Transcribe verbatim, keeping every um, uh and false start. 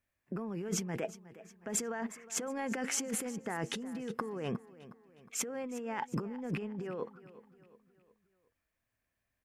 午後よじまで。場所は障害学習センター金龍公園。省エネやゴミの減量、